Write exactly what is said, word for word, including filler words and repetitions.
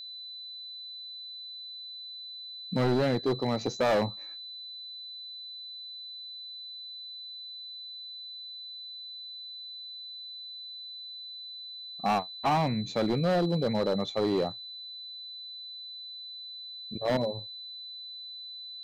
Muy bien, ¿y tú cómo has estado? Ah, ah, salió un nuevo álbum de Mora, no sabía. No,